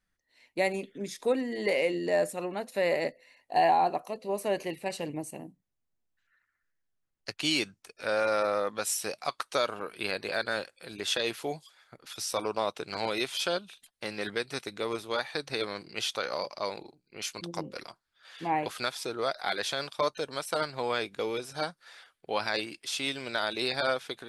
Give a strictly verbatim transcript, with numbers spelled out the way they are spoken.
يعني مش كل الصالونات في آه، علاقات وصلت للفشل مثلا. اكيد. آه بس اكتر يعني انا اللي شايفه في الصالونات ان هو يفشل ان البنت تتجوز واحد هي مش طايقاه او مش مم. متقبلة. وفي معاك. نفس الوقت علشان خاطر مثلا هو هيتجوزها وهيشيل من عليها فكرة